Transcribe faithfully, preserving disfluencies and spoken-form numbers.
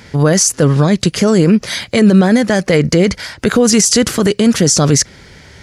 West the right to kill him in the manner that they did because he stood for the interests of his